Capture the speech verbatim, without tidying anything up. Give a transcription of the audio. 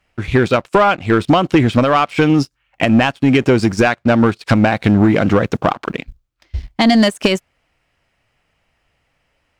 here's upfront, here's monthly, here's some other options. And that's when you get those exact numbers to come back and re-underwrite the property. And in this case,